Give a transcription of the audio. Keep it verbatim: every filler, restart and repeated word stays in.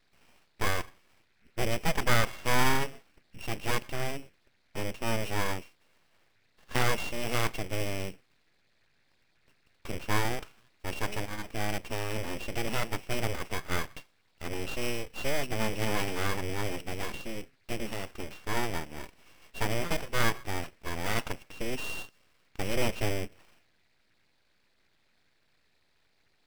But when you think about her trajectory in terms of how she had to be controlled for such a long period of time, and she didn't have the freedom of her act. I mean, she, she was the one generating all the numbers, but yet she didn't have control of that. So when you think about the, the lack of peace, the literature